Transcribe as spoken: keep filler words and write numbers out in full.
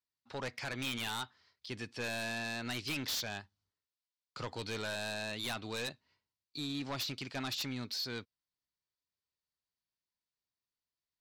porę karmienia, kiedy te największe krokodyle jadły i właśnie kilkanaście minut